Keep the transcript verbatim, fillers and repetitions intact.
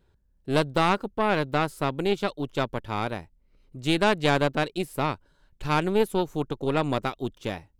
लद्दाख भारत दा सभनें शा उच्चा पठार ऐ, जेह्‌दा जैदातर हिस्सा ठानुएं सौ फुट्ट कोला मता उच्चा ऐ।